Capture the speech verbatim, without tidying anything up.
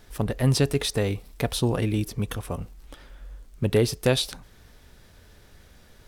van de N Z X T Capsule Elite microfoon. Met deze test